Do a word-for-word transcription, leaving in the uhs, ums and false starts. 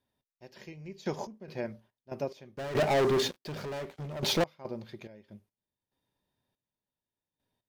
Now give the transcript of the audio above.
Het ging niet zo goed met hem nadat zijn beide ouders tegelijk hun ontslag hadden gekregen.